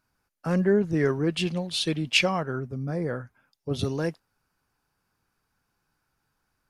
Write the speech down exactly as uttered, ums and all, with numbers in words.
Under the original city charter, the mayor was elected